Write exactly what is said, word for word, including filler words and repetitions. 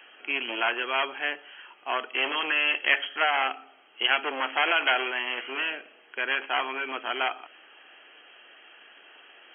की लाजवाब है। और इन्होंने एक्स्ट्रा यहाँ पे मसाला डाल रहे हैं, इसमें कह रहे साहब हमें मसाला